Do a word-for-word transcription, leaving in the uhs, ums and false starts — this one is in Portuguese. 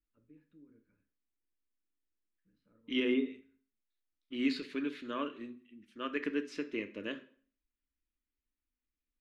Abertura, cara. Começaram E aí, e isso foi no final, no final da década de setenta, né?